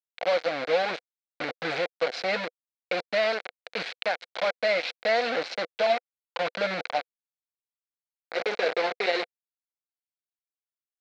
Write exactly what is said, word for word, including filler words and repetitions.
troisième dose le plus vite possible est-elle efficace? Protège-t-elle le septum contre le micron?